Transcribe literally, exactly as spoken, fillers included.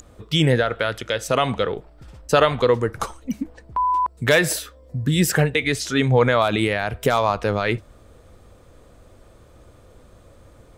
तीन हजार पे आ चुका है। शर्म करो, शर्म करो बिटकॉइन। गाइस बीस घंटे की स्ट्रीम होने वाली है यार, क्या बात है भाई।